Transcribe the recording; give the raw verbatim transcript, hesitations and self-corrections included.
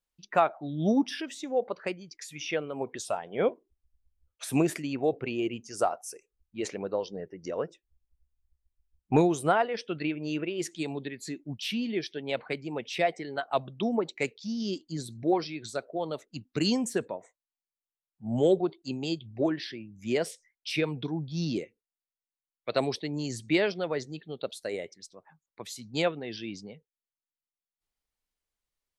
как лучше всего подходить к Священному Писанию в смысле его приоритизации, если мы должны это делать. Мы узнали, что древнееврейские мудрецы учили, что необходимо тщательно обдумать, какие из Божьих законов и принципов могут иметь больший вес, чем другие, потому что неизбежно возникнут обстоятельства в повседневной жизни,